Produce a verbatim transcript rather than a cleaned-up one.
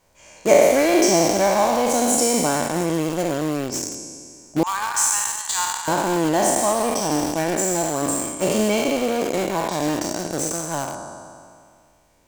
Get three ten that are always on standby and we leave them unused. More hours spent in the job, not only less quality time with friends and loved ones, it can negatively impact our mental and physical health.